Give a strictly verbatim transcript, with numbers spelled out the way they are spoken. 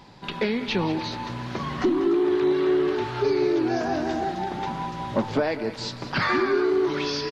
Angels or faggots.